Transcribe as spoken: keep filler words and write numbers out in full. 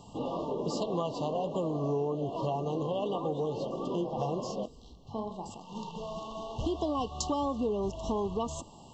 Cette maçada gurun kanan hola na was eight months. Paul Russell. People like twelve-year-old Paul Russell